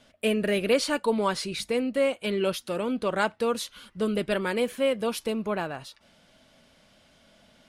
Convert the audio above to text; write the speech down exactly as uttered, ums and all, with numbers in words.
En regresa como asistente en los Toronto Raptors, donde permanece dos temporadas.